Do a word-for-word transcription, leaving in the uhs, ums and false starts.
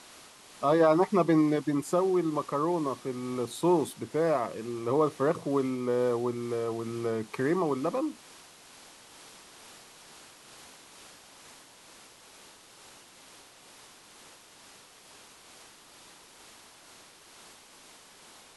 اه يعني احنا بن بنسوي المكرونة في الصوص بتاع اللي هو الفراخ وال وال والكريمة واللبن.